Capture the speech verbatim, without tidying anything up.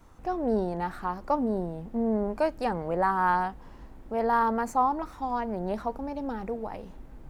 ก็มีนะคะก็มีอืมก็อย่างเวลาเวลามาซ้อมละครอย่างนี้เขาก็ไม่ได้มาด้วย